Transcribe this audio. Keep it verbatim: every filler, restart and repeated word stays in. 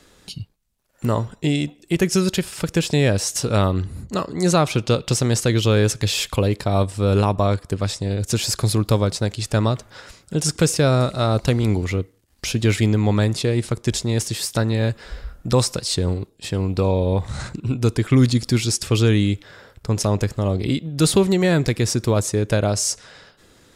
No i, i tak zazwyczaj faktycznie jest. Um, no nie zawsze, czasem jest tak, że jest jakaś kolejka w labach, gdy właśnie chcesz się skonsultować na jakiś temat, ale to jest kwestia uh, timingu, że przyjdziesz w innym momencie i faktycznie jesteś w stanie dostać się, się do, do tych ludzi, którzy stworzyli tą całą technologię. I dosłownie miałem takie sytuacje teraz.